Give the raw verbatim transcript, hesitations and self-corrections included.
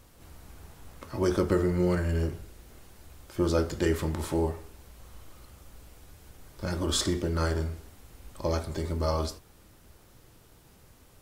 I wake up every morning and it feels like the day from before. Then I go to sleep at night and all I can think about is